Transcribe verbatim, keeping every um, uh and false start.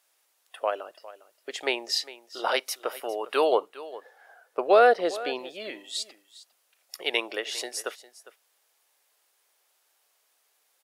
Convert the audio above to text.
twilight, which means light before dawn. The word has been used in English since the